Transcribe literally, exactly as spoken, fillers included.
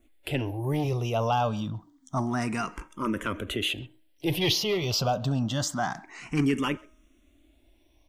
can really allow you a leg up on the competition. If you're serious about doing just that, and you'd like